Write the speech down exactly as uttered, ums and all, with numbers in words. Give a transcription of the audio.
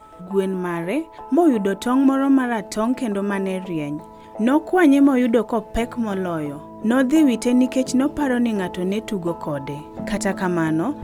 gwen mare moyudo tong' moro maratong' kendo mane rieny. Nokwanye moyudo kopek moloyo. Nodhi wite nikech noparo ni ng'ato ne tugo kode. Kata kamano,